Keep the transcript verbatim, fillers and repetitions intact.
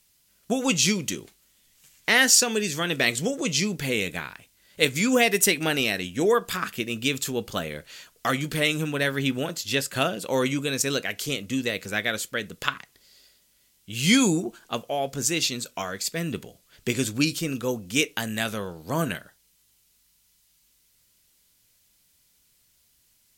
What would you do? Ask some of these running backs, what would you pay a guy? If you had to take money out of your pocket and give to a player, are you paying him whatever he wants just cause? Or are you going to say, look, I can't do that because I got to spread the pot? You, of all positions, are expendable because we can go get another runner.